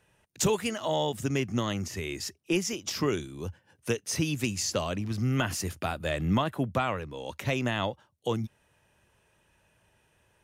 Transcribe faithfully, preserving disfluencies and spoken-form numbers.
Talking of the mid nineties, is it true that T V star, and he was massive back then, Michael Barrymore, came out on